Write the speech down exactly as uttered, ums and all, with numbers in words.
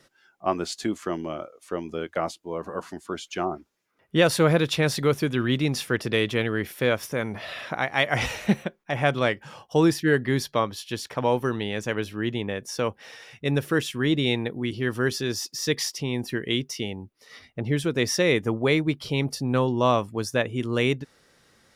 on this too from uh, from the Gospel or, or from First John. Yeah, so I had a chance to go through the readings for today, January fifth, and I I, I had like Holy Spirit goosebumps just come over me as I was reading it. So in the first reading, we hear verses sixteen through eighteen, and here's what they say. The way we came to know love was that he laid